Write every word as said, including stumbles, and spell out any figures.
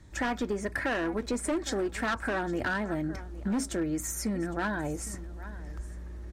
Tragedies occur which essentially trap her on the island. Mysteries soon arise.